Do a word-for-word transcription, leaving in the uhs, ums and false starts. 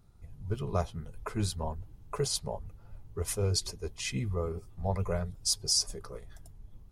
Middle Latin "crismon", "chrismon", refers to the Chi Rho monogram specifically.